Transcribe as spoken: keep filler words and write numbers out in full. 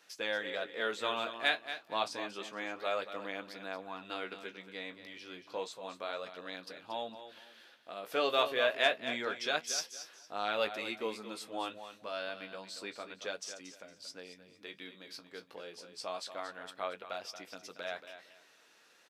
there. You got Arizona at Los Angeles Rams. I like the Rams in that one. Another division game, usually a close one, but I like the Rams at home. Uh, Philadelphia at New York Jets. Uh, I like the Eagles in this one, but I mean, don't sleep on the Jets defense. They they do make some good plays, and Sauce Gardner is probably the best defensive back